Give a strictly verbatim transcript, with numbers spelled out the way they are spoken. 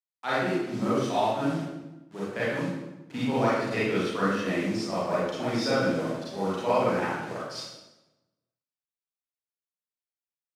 I think most often with Pick'em, people like to take those French names of like twenty-seven yards or twelve and a half yards.